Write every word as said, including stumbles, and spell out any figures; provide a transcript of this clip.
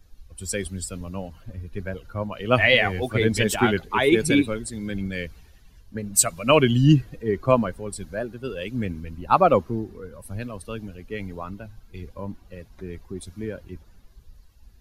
og til statsministeren, hvornår det valg kommer, eller ja, ja, okay, for den sags skyld et flertal i Folketinget, men, men så hvornår det lige kommer i forhold til et valg, det ved jeg ikke, men, men vi arbejder jo på og forhandler jo stadig med regeringen i Rwanda om at kunne etablere et